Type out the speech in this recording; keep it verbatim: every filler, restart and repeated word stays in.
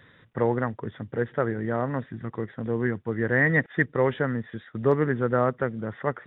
program koji sam predstavio javnosti, za kojeg sam dobio povjerenje. Svi pročelnici su dobili zadatak da svaki